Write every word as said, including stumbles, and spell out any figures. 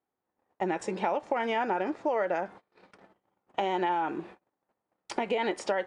and that's in California, not in Florida. And um, again, it starts